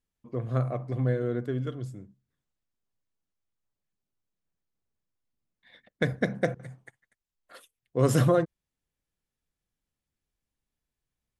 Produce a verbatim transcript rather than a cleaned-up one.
Atlama, atlamayı öğretebilir misin? O zaman